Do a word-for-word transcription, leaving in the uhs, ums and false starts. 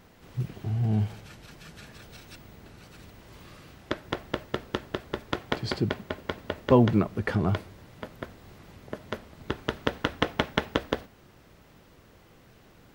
Uh, just to bolden up the colour.